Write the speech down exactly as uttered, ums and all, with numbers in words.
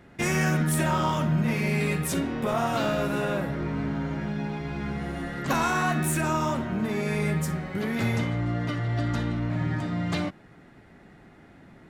You don't need to bother. I don't need to breathe.